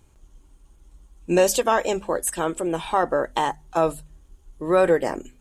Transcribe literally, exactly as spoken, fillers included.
Most of our imports come from the harbour at of Rotterdam.